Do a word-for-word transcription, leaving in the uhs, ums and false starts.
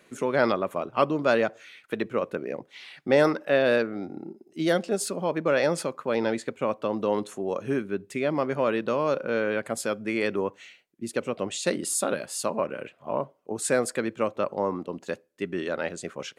Fråga henne i alla fall. Hade hon värja? För det pratar vi om. Men eh, egentligen så har vi bara en sak kvar innan vi ska prata om de två huvudteman vi har idag. Eh, jag kan säga att det är då, vi ska prata om kejsare, tsarer. Ja. Och sen ska vi prata om de trettio byarna i Helsingfors.